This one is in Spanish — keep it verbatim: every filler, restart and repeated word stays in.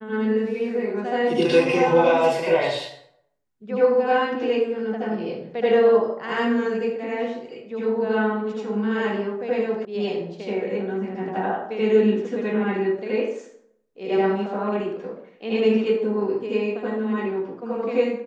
Ah, en los videojuegos, ¿sabes ¿Y tú qué en qué jugaba? jugabas Crash? Yo jugaba en Play uno también, pero además de Crash, eh, yo jugaba mucho Mario, pero bien, chévere, nos encantaba. Pero el Super Mario tres era mi favorito, en el que tú, que cuando Mario, como que